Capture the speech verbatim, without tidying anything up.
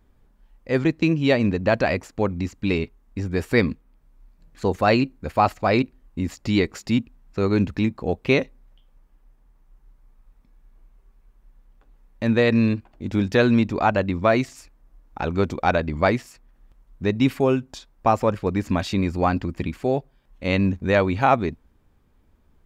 Everything here in the data export display is the same. So file, the first file is T X T. So we're going to click OK. And then it will tell me to add a device. I'll go to add a device. The default password for this machine is one two three four. And there we have it.